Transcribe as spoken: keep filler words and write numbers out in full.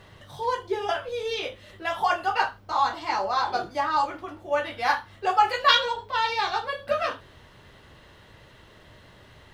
โคตรเยอะพี่แล้วคนก็แบบต่อแถวอ่ะแบบยาวเป็นพวนๆอย่างเงี้ยแล้วมันก็นั่งลงไปอ่ะแล้วมันก็แบบ